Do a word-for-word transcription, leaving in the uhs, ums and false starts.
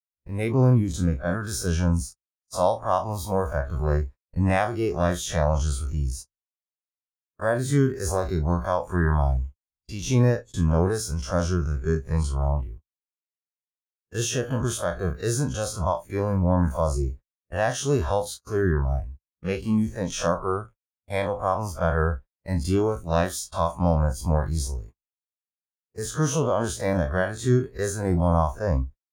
enabling you to make better decisions, solve problems more effectively, and navigate life's challenges with ease. Gratitude is like a workout for your mind, teaching it to notice and treasure the good things around you. This shift in perspective isn't just about feeling warm and fuzzy. It actually helps clear your mind, making you think sharper, handle problems better, and deal with life's tough moments more easily. It's crucial to understand that gratitude isn't a one-off thing.